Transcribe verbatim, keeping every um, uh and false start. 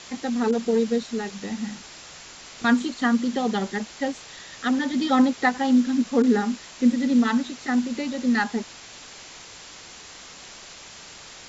একটা ভালো পরিবেশ লাগবে, হ্যাঁ। মানসিক শান্তিটাও দরকার, বিকজ আমরা যদি অনেক টাকা ইনকাম করলাম কিন্তু যদি মানসিক শান্তিটাই যদি না থাকে